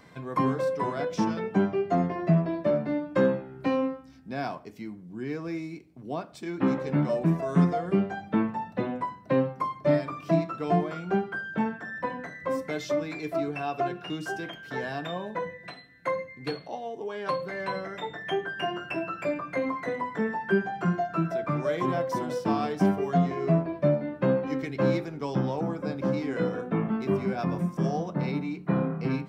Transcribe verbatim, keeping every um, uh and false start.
and reverse direction. Now, if you really want to, you can go further and keep going, especially if you have an acoustic piano. You get all the way up there. It's a great exercise for you. You can even go lower than here if you have a full eighty-eight